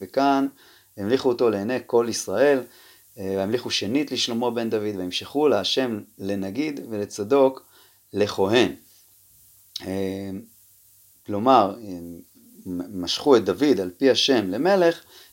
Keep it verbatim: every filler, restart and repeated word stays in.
וכאן המליכו אותו לעיני כל ישראל, והמליכו שנית לשלמה בן דוד, והמשכו להשם לנגיד ולצדוק לכהן. כלומר, משכו את דוד על פי השם למלך,